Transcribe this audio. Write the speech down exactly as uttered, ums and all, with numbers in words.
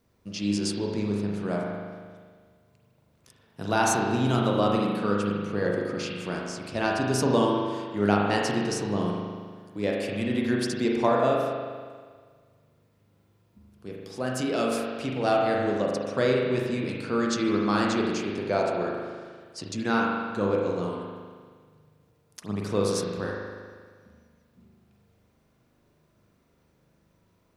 and Jesus will be with him forever. And lastly, lean on the loving encouragement and prayer of your Christian friends. You cannot do this alone. You are not meant to do this alone. We have community groups to be a part of. We have plenty of people out here who would love to pray with you, encourage you, remind you of the truth of God's word. So do not go it alone. Let me close this in prayer.